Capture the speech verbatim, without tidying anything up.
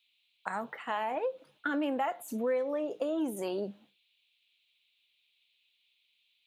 Okay. I mean, that's really easy.